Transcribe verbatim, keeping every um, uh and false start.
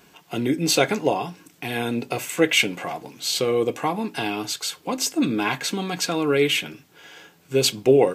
a Newton's second law, and a friction problem. So the problem asks, what's the maximum acceleration this board